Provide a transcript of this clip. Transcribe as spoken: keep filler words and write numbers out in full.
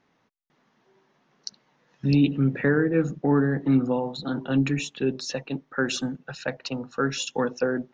The imperative order involves an understood second person affecting first or third